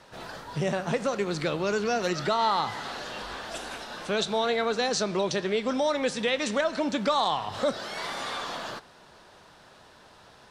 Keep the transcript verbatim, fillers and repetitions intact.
Yeah, I thought it was Goldwood as well, but it's Gar. First morning I was there, some bloke said to me, "Good morning, Mister Davis, welcome to Gar."